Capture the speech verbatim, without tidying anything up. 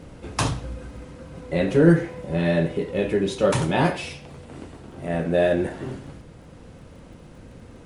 enter, and hit enter to start the match. And then